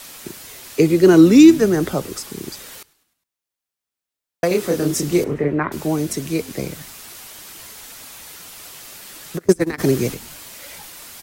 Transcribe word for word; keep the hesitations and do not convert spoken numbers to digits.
If you're going to leave them in public schools, way for them to get what they're not going to get there. Because they're not going to get it.